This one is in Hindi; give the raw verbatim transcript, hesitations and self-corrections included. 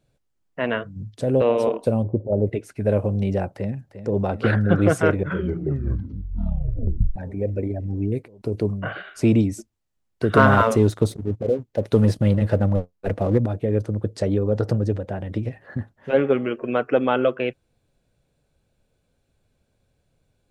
है ना। चलो, मैं तो सोच रहा हूँ कि पॉलिटिक्स की तरफ हम नहीं जाते हैं, तो बाकी हम मूवीज शेयर करेंगे। बढ़िया, बढ़िया मूवी एक तो तुम, सीरीज, तो तुम हाँ आज से हाँ उसको शुरू करो, तब तुम इस महीने खत्म कर पाओगे। बाकी अगर तुम्हें कुछ चाहिए होगा तो तुम मुझे बताना, ठीक है? बिल्कुल बिल्कुल, मतलब मान लो कहीं